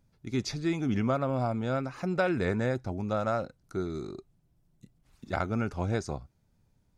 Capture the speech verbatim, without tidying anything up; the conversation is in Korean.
이게 최저임금 일만 원만 하면 한 달 내내 더군다나 그 야근을 더해서